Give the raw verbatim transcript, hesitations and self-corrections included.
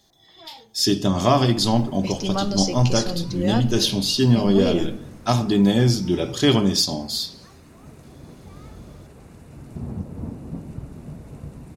C'est un rare exemple encore pratiquement intact d'une habitation seigneuriale ardennaise de la pré-Renaissance.